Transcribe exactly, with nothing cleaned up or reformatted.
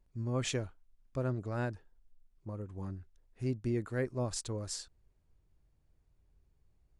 "Musha, but I'm glad," muttered one. "He'd be a great loss to us."